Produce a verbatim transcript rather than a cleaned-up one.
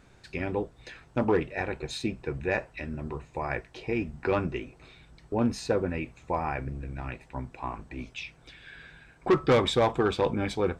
Scandal. Number eight, Atticus Seat the Vet. And number five, Kay Gundy. one seven eight five in the ninth from Palm Beach. Quick Dog Software is helping isolate a